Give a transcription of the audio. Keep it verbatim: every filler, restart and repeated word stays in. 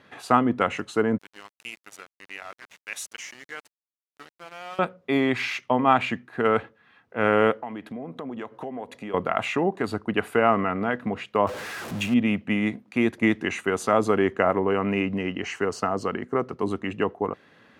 számítások szerint kétezer milliárdos veszteséget könyvel, és a másik, amit mondtam, ugye a kamatkiadások, ezek ugye felmennek, most a gé dé pé két-két egész öt százalékáról olyan négy-négy egész öt százalékra, tehát azok is gyakorlatilag